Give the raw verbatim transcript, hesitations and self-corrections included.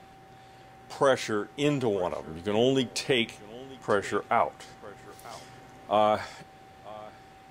pressure into one of them. You can only take pressure out. Uh,